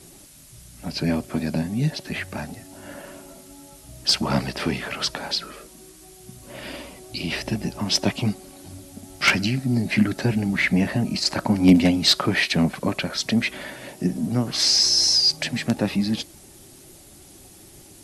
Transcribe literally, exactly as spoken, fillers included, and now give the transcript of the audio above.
Na co ja odpowiadałem: jesteś, Panie. Słuchamy Twoich rozkazów. I wtedy on z takim przedziwnym, filuternym uśmiechem i z taką niebiańskością w oczach, z czymś, no, z czymś metafizycznym,